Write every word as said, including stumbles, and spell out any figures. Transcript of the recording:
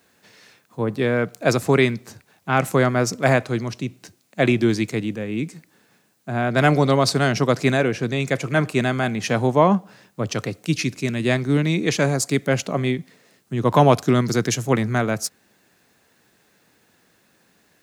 hogy ez a forint árfolyam, ez lehet, hogy most itt elidőzik egy ideig, de nem gondolom azt, hogy nagyon sokat kéne erősödni, inkább csak nem kéne menni sehova, vagy csak egy kicsit kéne gyengülni, és ehhez képest, ami mondjuk a kamatkülönbözet és a forint mellett